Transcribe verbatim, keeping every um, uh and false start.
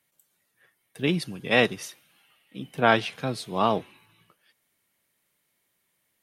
Três mulheres em traje casual.